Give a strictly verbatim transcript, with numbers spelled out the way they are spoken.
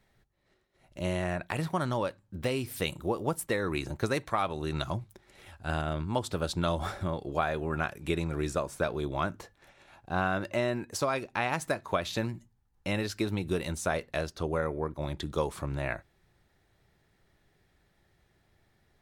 And I just want to know what they think. What, what's their reason? Because they probably know. Um, most of us know why we're not getting the results that we want. Um, and so I, I asked that question, and it just gives me good insight as to where we're going to go from there.